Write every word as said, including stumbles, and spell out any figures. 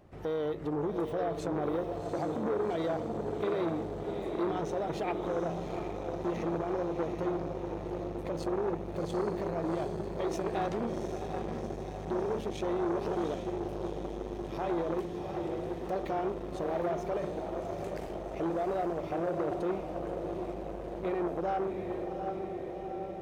jamhuuriyadda federaalka Soomaaliyeed waxaan ku boorinayaa inay imaansadaan shacabkooda iyo xildhibaanada la doortay kalsooni kalsooni ka raadiyaan aysan aadin dowladda shisheeye wax la mid ah maxaa yeelay dalkan Soomaalidaas kale xildhibaanadana waxaa loo doortay inay noqdaan